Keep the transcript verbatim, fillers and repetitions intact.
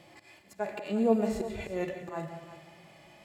It's about getting your message heard by